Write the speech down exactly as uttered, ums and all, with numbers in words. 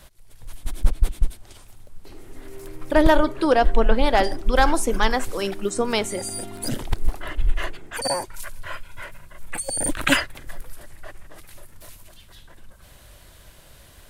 Tras la ruptura, por lo general, duramos semanas o incluso meses.